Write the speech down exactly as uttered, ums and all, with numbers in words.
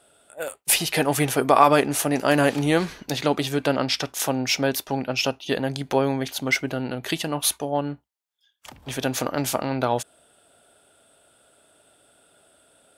Fähigkeiten auf jeden Fall überarbeiten von den Einheiten hier. Ich glaube, ich würde dann anstatt von Schmelzpunkt, anstatt hier Energiebeugung, wenn ich zum Beispiel dann äh, Kriecher noch spawnen. Ich würde dann von Anfang an darauf